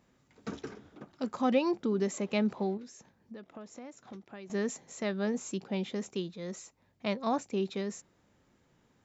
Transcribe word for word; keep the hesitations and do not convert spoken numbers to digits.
According to the second post, the process comprises seven sequential stages, and all stages